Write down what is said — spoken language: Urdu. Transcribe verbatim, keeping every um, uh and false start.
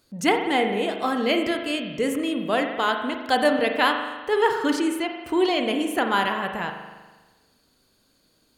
جب میں نے اورلینڈو کے ڈزنی ورلڈ پارک میں قدم رکھا تو میں خوشی سے پھولے نہیں سما رہا تھا۔